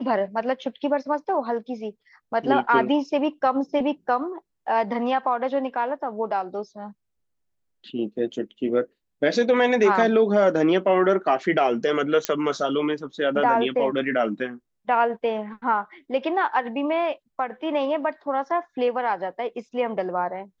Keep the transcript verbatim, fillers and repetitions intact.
भर मतलब चुटकी भर, समझते हो, हल्की सी, मतलब बिल्कुल। आधी से भी कम से भी कम। अ, धनिया पाउडर जो निकाला था वो डाल दो उसमें। ठीक है, चुटकी भर। वैसे तो मैंने देखा है हाँ लोग, हाँ, धनिया पाउडर काफी डालते हैं, मतलब सब मसालों में सबसे ज्यादा धनिया डालते हैं, पाउडर ही डालते हैं। डालते हैं हाँ, लेकिन ना अरबी में पड़ती नहीं है, बट थोड़ा सा फ्लेवर आ जाता है, इसलिए हम डलवा रहे हैं।